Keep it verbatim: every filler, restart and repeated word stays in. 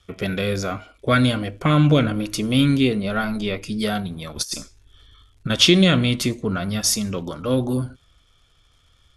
kupendeza, kwani yamepambwa na miti mingi yenye rangi ya kijani nyeusi. Na chini ya miti kuna nyasi ndogo ndogo.